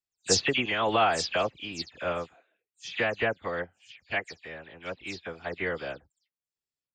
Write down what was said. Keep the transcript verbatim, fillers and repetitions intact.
The city now lies southeast of Shahjaipur, Pakistan, and northeast of Hyderabad.